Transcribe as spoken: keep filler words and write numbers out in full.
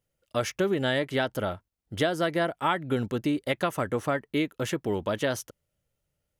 अष्टविनायक यात्रा, ज्या जाग्यार आठ गणपती एका फाटोफाट एक अशे पळोवपाचे आसता.